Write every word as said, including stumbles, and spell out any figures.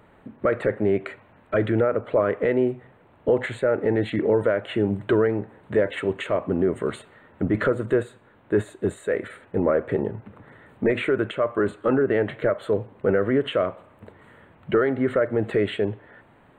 my technique, I do not apply any ultrasound energy or vacuum during the actual chop maneuvers. And because of this, this is safe, in my opinion. Make sure the chopper is under the entry capsule whenever you chop. During defragmentation,